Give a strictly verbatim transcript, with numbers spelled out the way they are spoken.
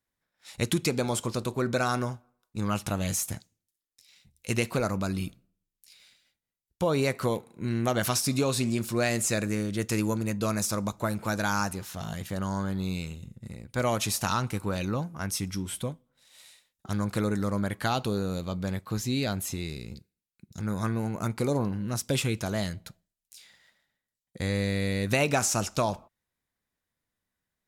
E tutti abbiamo ascoltato quel brano in un'altra veste, ed è quella roba lì. Poi ecco, mh, vabbè, fastidiosi gli influencer, di gente di uomini e donne, sta roba qua inquadrati a fare i fenomeni, eh, però ci sta anche quello, anzi è giusto, hanno anche loro il loro mercato, eh, va bene così, anzi hanno, hanno anche loro una specie di talento. eh, Vegas al top,